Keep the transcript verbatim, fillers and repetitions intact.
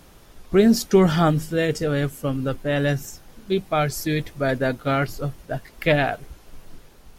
Prince Turhan fled away from the palace, be pursued by the guards of the Khel.